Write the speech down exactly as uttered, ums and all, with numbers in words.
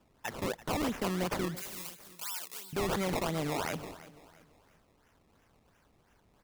anything methods, business, and N Y.